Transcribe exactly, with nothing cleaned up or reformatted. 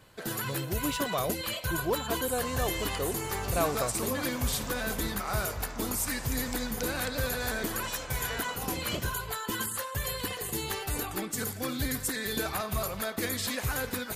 नंगुबै समाव गुबुन हादोरारि रावफोरखौ राव दानस्लायनाय كنت تقول لي انت العمر ما كاينش حد